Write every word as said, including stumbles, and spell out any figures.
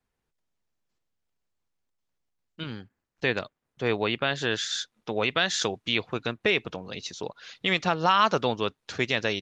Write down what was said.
嗯，对的，对，我一般是手我一般手臂会跟背部动作一起做，因为它拉的动作推荐在一